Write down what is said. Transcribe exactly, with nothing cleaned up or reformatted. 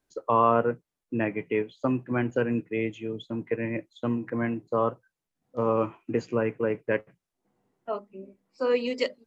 are negative. Some comments are encourage you, some some comments are uh, dislike, like that. Okay, so you just